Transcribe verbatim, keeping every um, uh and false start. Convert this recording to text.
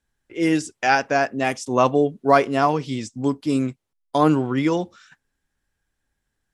is at that next level right now. He's looking unreal.